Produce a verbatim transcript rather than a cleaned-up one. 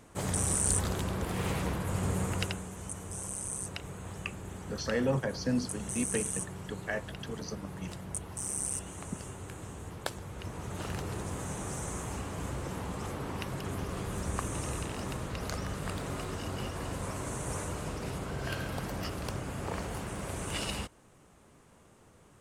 The silo has since been repainted to add tourism appeal.